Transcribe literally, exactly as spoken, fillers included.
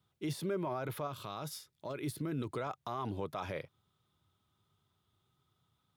اسم معرفہ خاص اور اسم نکرہ عام ہوتا ہے۔